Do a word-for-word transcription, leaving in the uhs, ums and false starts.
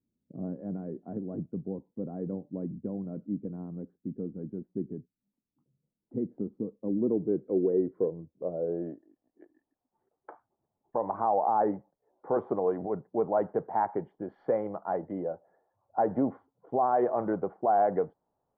Uh, and I, I like the book, but I don't like donut economics because I just think it takes us a, a little bit away from uh, from how I personally would, would like to package this same idea. I do fly under the flag of